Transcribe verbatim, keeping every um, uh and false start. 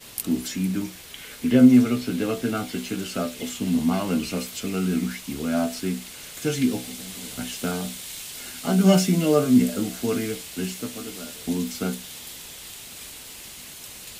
tu třídu, kde mě v roce devatenáct set šedesát osm málem zastřelili ruští vojáci, kteří okupovali náš stát, a dohasínala ve mně euforie listopadové revoluce